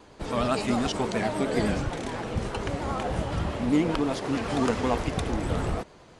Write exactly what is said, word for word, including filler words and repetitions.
Sono alla fine ho scoperto che vengono a scrittura con la pittura